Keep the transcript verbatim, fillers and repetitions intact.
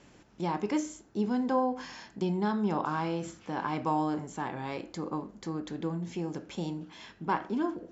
ya because even though they numb your eyes the eyeball inside right to uh to to don't feel the pain but you know